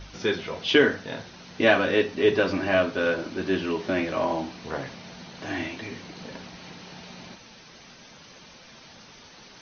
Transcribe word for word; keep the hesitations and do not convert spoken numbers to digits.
It's digital. Sure. Yeah. Yeah, but it, it doesn't have the, the digital thing at all. Right. Dang, dude.